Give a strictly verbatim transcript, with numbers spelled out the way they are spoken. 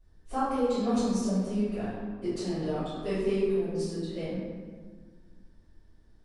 Thalcave did not understand Theuka, it turned out, though Theuka understood him.